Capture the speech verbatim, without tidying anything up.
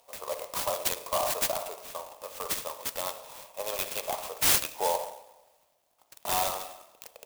sort of like a cleansing process after the film, the first film was done. And then when he came back for the sequel, um,